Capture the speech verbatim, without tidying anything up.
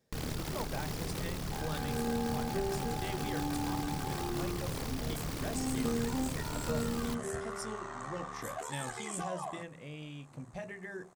Let's go back to this day, Fleming podcast. Today we are talking with Micah from the Rescue about the Petzl Rope Trick. Now, he has been a competitor